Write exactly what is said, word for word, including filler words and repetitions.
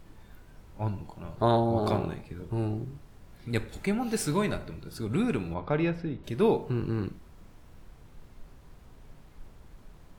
あんのかな、分かんないけど、うん、いやポケモンってすごいなって思った。すごいルールも分かりやすいけど、うんうん、